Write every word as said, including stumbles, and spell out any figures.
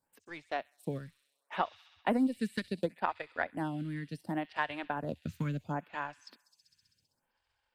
reset for health. I think this is such a big topic right now, and we were just kind of chatting about it before the podcast.